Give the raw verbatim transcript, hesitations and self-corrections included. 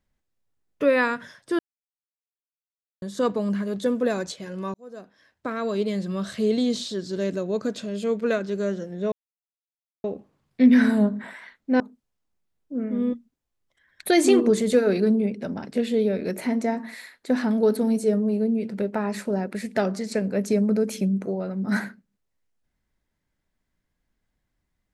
对啊，人设崩他就挣不了钱了嘛，或者扒我一点什么黑历史之类的，我可承受不了这个人肉。嗯，嗯最近不嗯，是就有一个女的嘛，就是有一个参加就韩国综艺节目，一个女的被扒出来，不是导致整个节目都停播了吗？